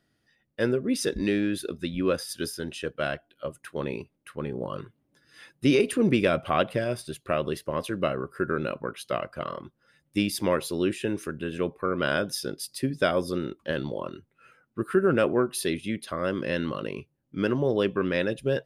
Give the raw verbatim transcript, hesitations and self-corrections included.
and the recent news of the U S Citizenship Act of twenty twenty-one. The H one B Guy podcast is proudly sponsored by Recruiter Networks dot com, the smart solution for digital perm ads since two thousand one. Recruiter Networks saves you time and money, minimal labor management,